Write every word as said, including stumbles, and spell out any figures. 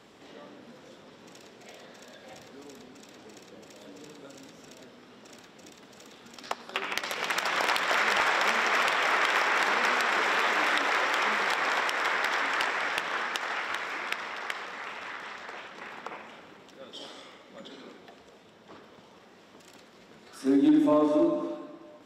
Sevgili Fazıl